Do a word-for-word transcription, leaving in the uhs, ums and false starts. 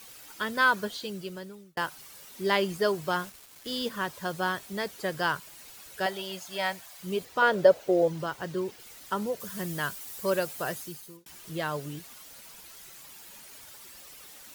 ꯑꯅꯥꯕꯁꯤꯡꯒꯤ ꯃꯅꯨꯡꯗ ꯂꯥꯏꯖꯧꯕ, ꯏ ꯍꯥꯊꯕ ꯅꯠꯇ꯭ꯔꯒ ꯀꯂꯦꯖꯤꯌꯟ ꯃꯤꯠꯄꯥꯟꯗ ꯄꯣꯝꯕ ꯑꯗꯨ ꯑꯃꯨꯛ ꯍꯟꯅ ꯊꯣꯔꯛꯄ ꯑꯁꯤꯁꯨ ꯌꯥꯎꯏ꯫